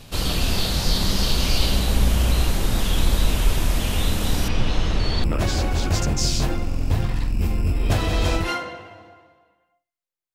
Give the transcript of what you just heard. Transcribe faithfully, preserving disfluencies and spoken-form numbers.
Nice existence.